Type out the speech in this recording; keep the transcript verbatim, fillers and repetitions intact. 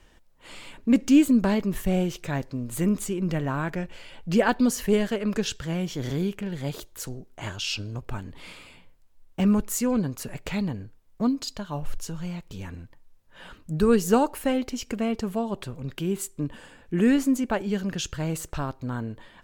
Mit diesen beiden Fähigkeiten sind sie in der Lage, die Atmosphäre im Gespräch regelrecht zu erschnuppern, Emotionen zu erkennen und darauf zu reagieren. Durch sorgfältig gewählte Worte und Gesten lösen sie bei ihren Gesprächspartnern